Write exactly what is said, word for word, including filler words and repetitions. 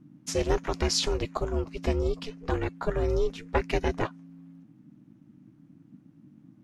C'est l'implantation des colons britanniques dans la colonie du Bas-Canada.